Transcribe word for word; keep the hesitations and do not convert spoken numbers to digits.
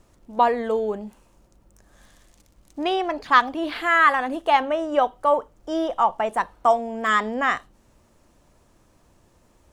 บอลลูนนี่มันครั้งที่ห้าแล้วนะที่แกไม่ยกเก้าอี้ออกไปจากตรงนั้นน่ะ